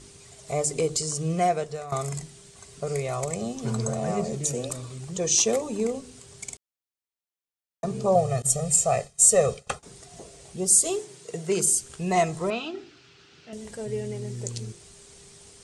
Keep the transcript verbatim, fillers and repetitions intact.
as it is never done really in reality, to show you components inside. So you see this membrane